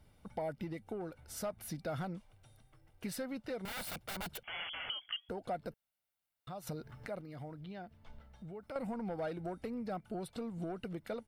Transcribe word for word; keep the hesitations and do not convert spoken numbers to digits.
Party ਦੇ ਕੋਲ ਸੱਤ ਸੀਟਾਂ ਹਨ। ਕਿਸੇ ਵੀ ਧਿਰ ਨੂੰ ਸੱਤਾ ਵਿੱਚ ਘੱਟੋ ਘੱਟ ਹਾਸਲ ਕਰਨੀਆਂ ਹੋਣਗੀਆਂ। ਵੋਟਰ ਹੁਣ ਮੋਬਾਈਲ ਵੋਟਿੰਗ ਜਾਂ ਪੋਸਟਲ ਵੋਟ ਵਿਕਲਪ